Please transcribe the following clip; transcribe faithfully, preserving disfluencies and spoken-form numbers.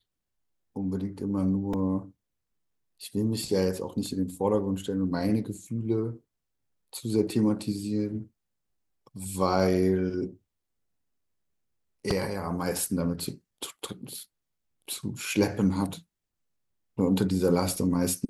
unbedingt immer nur, ich will mich ja jetzt auch nicht in den Vordergrund stellen und meine Gefühle zu sehr thematisieren, weil er ja am meisten damit zu, zu, zu schleppen hat oder unter dieser Last am meisten